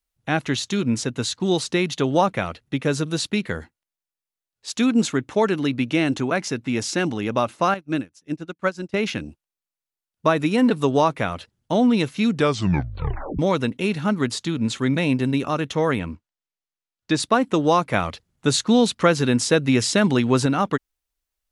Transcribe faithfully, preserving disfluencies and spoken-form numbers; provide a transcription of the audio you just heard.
after students at the school staged a walkout because of the speaker. Students reportedly began to exit the assembly about five minutes into the presentation. By the end of the walkout, only a few dozen of more than eight hundred students remained in the auditorium. Despite the walkout, the school's president said the assembly was an opportunity